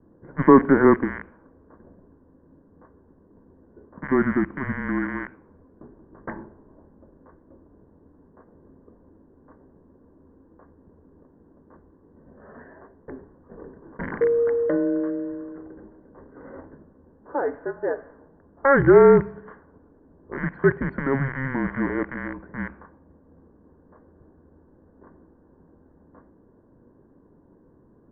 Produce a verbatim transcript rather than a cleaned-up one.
It's about to happen. Provided I put it in the right way. Hi, Subdesk. Hi, guys. I'm expecting some L E D mojo happening out here.